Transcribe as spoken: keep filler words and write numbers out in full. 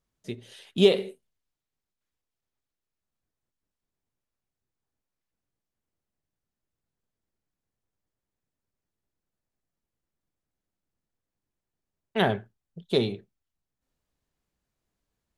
E é, é, ok.